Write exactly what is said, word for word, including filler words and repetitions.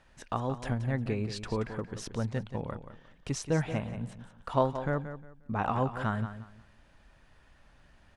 all turned their gaze toward her resplendent orb, kissed their hands, called her by all kind